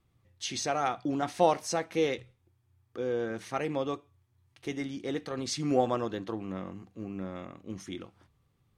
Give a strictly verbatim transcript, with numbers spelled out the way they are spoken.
ci sarà una forza che eh, farà in modo che degli elettroni si muovano dentro un, un, un filo.